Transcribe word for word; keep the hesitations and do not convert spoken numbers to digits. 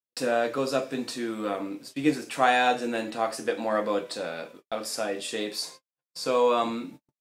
uh, goes up into, um, begins with triads and then talks a bit more about uh, outside shapes. So um,